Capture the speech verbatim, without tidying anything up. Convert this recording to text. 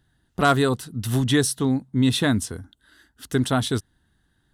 prawie od dwudziestu miesięcy. W tym czasie